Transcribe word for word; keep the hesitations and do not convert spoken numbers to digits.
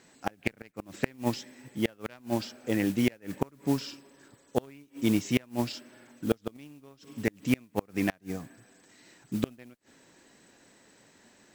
al que reconocemos y adoramos en el día del Corpus, hoy iniciamos los domingos del tiempo ordinario, donde